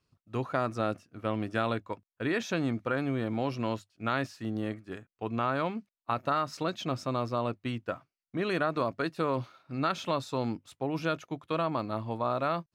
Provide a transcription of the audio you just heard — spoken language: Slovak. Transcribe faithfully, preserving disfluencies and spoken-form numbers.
dochádzať veľmi ďaleko. Riešením pre ňu je možnosť nájsť si niekde podnájom a tá slečna sa nás ale pýta: Milý Rado a Peťo, našla som spolužiačku, ktorá ma nahovára,